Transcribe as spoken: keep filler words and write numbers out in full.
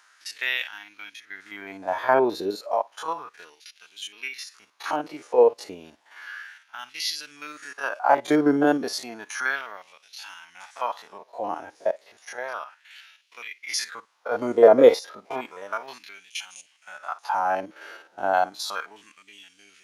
Today I'm going to be reviewing the Houses October build that was released in twenty fourteen. And this is a movie that I do remember seeing a trailer of at the time, and I thought it looked quite an effective trailer. But it's a, a movie I missed completely, and I wasn't doing the channel at that time, um, so it wasn't being a movie